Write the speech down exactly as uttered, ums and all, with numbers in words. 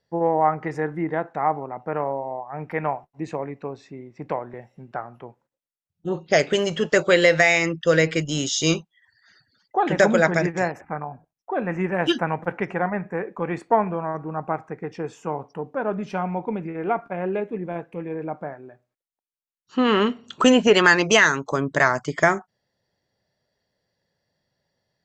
Può anche servire a tavola, però anche no, di solito si, si toglie intanto. Ok, quindi tutte quelle ventole che dici, Quelle tutta quella comunque gli parte. restano, quelle gli restano perché chiaramente corrispondono ad una parte che c'è sotto, però diciamo, come dire, la pelle, tu gli vai a togliere la pelle. Mm, quindi ti rimane bianco in pratica?